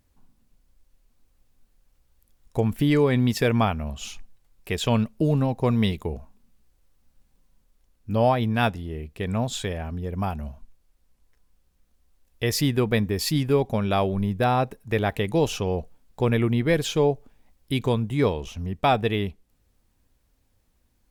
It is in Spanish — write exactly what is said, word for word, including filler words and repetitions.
Confío en mis hermanos, que son uno conmigo. No hay nadie que no sea mi hermano. He sido bendecido con la unidad de la que gozo con el universo y con Dios mi Padre,